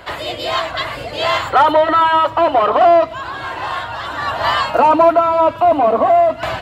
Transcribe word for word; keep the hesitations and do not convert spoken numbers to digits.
রামনাথ অমর হোক, রামনাথ অমর হোক।